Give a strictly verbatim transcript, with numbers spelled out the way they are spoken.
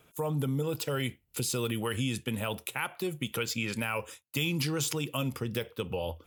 from the military facility where he has been held captive because he is now dangerously unpredictable.